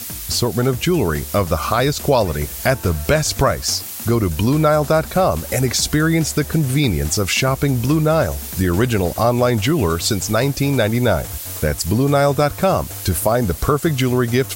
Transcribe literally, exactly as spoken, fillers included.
Assortment of jewelry of the highest quality at the best price. Go to Blue Nile dot com and experience the convenience of shopping Blue Nile, the original online jeweler since nineteen ninety-nine. That's Blue Nile dot com to find the perfect jewelry gift